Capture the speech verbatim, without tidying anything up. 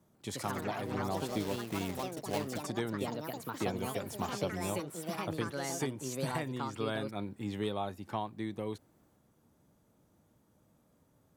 just kind of let everyone else do what they wanted to do, and he ended up getting smashed seven nil. I think since then he's learned and he's realised he can't do those